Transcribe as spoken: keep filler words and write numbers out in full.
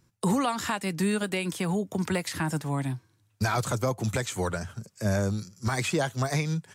Hoe lang gaat dit duren, denk je? Hoe complex gaat het worden? Nou, het gaat wel complex worden. Uh, maar ik zie eigenlijk maar één